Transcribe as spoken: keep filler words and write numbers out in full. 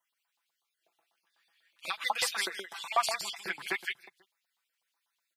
How can this be possibly convicted?